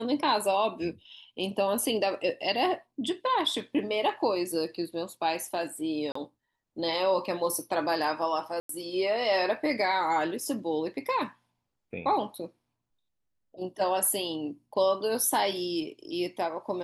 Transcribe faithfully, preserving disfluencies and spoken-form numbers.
em casa, óbvio. Então, assim, da- era de praxe, primeira coisa que os meus pais faziam, né? Ou que a moça que trabalhava lá fazia, era pegar alho, cebola e picar. Sim. Ponto. Então, assim, quando eu saí e estava